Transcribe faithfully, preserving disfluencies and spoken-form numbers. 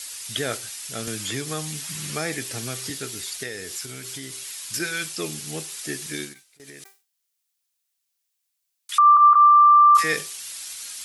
じゃあ、あの、じゅうまんマイル溜まっていたとして、そのうちずーっと持ってるけれど、で、